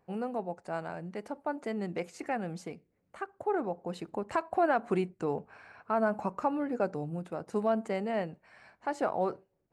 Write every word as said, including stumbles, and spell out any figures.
먹는 거 먹잖아. 근데 첫 번째는 멕시칸 음식. 타코를 먹고 싶고, 타코나 브리또. 아, 난 과카몰리가 너무 좋아. 두 번째는 사실 어,